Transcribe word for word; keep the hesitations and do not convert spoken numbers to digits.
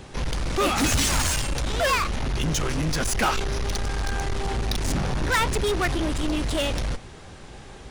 Enjoy Ninja Ska. Glad to be working with you, new kid.